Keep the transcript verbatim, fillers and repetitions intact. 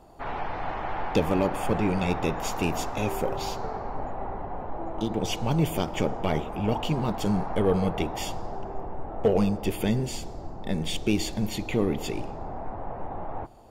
Developed for the United States Air Force, it was manufactured by Lockheed Martin Aeronautics, Boeing Defense, and Space and Security.